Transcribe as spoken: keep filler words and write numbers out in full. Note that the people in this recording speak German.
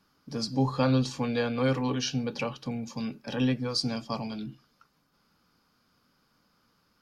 Das Buch handelt von der neurologischen Betrachtung von religiösen Erfahrungen.